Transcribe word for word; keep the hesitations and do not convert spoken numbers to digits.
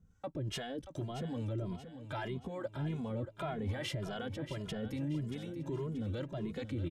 पंचायत कुमारमंगलम, कारिकोड आणि मळक्काड ह्या शेजाराच्या पंचायतींनी विलीन करून नगरपालिका केली.